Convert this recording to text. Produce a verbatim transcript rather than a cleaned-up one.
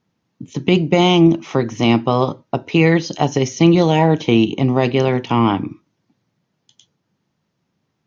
The Big Bang, for example, appears as a singularity in regular time.